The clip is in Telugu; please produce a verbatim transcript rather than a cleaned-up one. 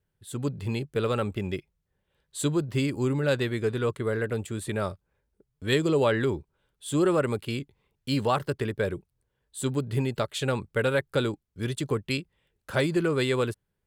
సుబుద్ధిని పిలవనంపింది. సుబుద్ధి ఊర్మిళాదేవి గదిలోకి వెళ్ళటం చూసిన వేగులవాళ్ళు శూరవర్మకి ఈ వార్త తెలిపారు. సుబుద్ధిని తక్షణం పెడరెక్కలు విరిచికొట్టి ఖైదులో వెయ్యవలసి.